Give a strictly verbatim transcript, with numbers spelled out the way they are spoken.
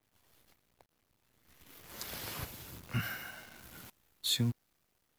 清